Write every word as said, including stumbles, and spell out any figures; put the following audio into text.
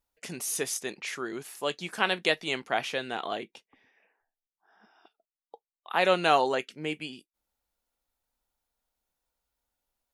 consistent truth. Like, you kind of get the impression that, like, I don't know, like, maybe